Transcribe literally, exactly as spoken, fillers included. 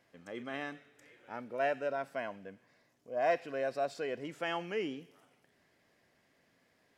him. Amen? I'm glad that I found him. Well, actually, as I said, he found me.